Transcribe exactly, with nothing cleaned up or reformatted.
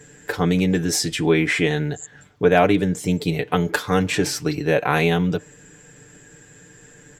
coming into this situation without even thinking it unconsciously that I am the